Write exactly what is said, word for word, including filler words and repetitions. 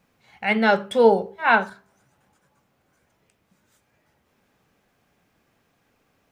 عندنا تو